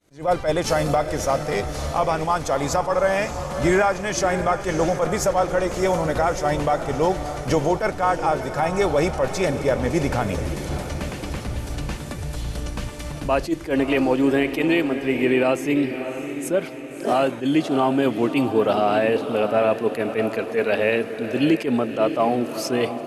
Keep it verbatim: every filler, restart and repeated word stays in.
केजरीवाल पहले शाहीन बाग के साथ थे, अब हनुमान चालीसा पढ़ रहे हैं। गिरिराज ने शाहीन बाग के लोगों पर भी सवाल खड़े किए। उन्होंने कहा शाहीन बाग के लोग जो वोटर कार्ड आज दिखाएंगे वही पर्ची एनपीआर में भी दिखानी है। बातचीत करने के लिए मौजूद हैं केंद्रीय मंत्री गिरिराज सिंह। सर, आज दिल्ली चुनाव में वोटिंग हो रहा है, लगातार आप लोग कैंपेन करते रहे, दिल्ली के मतदाताओं से